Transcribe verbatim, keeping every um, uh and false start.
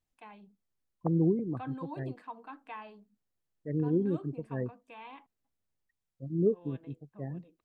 Cây. Có núi mà Có không có núi cây. nhưng không có cây. Có Có núi mà nước không có nhưng không cây. có cá. Có nước Thua mà không đi, có cá. thua đi.